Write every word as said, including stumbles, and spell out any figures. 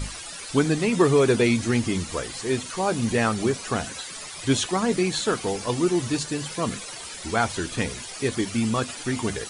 When the neighborhood of a drinking place is trodden down with tracks, describe a circle a little distance from it to ascertain if it be much frequented.